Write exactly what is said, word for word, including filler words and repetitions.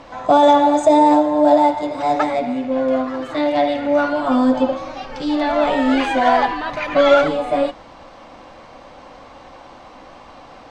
Qala Musa walakin hadha habibu wa Musa kalimu wa mu'atib qila wa Isa qala Isa